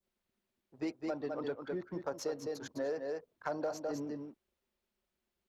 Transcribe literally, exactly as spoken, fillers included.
Bewegt man den unterkühlten Patienten zu schnell, kann das den